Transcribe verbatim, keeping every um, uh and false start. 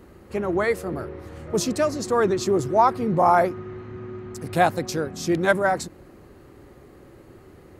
away from her. Well, she tells a story that she was walking by the Catholic Church. She had never actually